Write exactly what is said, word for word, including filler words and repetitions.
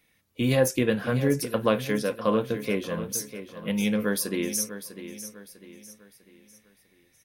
He has given hundreds of lectures at public occasions and universities.